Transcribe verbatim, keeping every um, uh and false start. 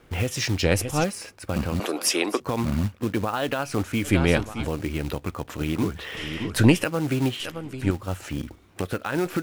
Den Hessischen Jazzpreis zweitausendzehn bekommen. Mhm. Und über all das und viel, viel mehr wollen wir hier im Doppelkopf reden. Gut. Zunächst aber ein wenig Biografie. neunzehnhunderteinundfünfzig